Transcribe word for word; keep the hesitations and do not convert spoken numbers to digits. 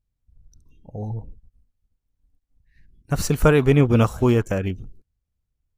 أوه. نفس الفرق بيني وبين اخويا تقريبا.